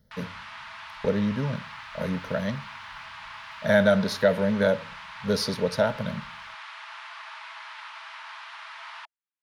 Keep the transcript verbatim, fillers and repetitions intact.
What are you doing? Are you praying? And I'm discovering that this is what's happening.